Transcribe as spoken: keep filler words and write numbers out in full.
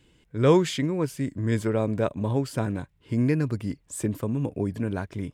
ꯂꯧꯎ ꯁꯤꯡꯎ ꯑꯁꯤ ꯃꯤꯖꯣꯔꯥꯝꯗ ꯃꯍꯧꯁꯥꯅ ꯍꯤꯡꯅꯅꯕꯒꯤ ꯁꯤꯟꯐꯝ ꯑꯃ ꯑꯣꯏꯗꯨꯅ ꯂꯥꯛꯂꯤ꯫